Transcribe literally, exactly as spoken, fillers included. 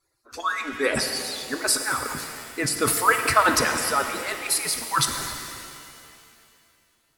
Playing this, you're missing out. It's the free contest on the N B C Sports